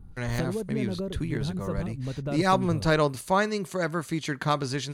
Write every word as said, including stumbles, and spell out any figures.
and a half, maybe it was two years ago already. The album entitled Finding Forever featured compositions